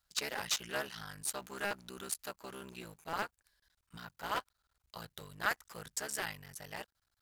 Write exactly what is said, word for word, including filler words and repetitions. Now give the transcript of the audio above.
चेर आशिल्लो ल्हानसो बुराक दुरुस्त करून घेवपाक म्हाका अतोनात खर्च जायना जाल्यार